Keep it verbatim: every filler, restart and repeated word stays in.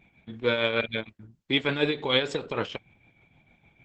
ب- في فنادق كويسه ترشح؟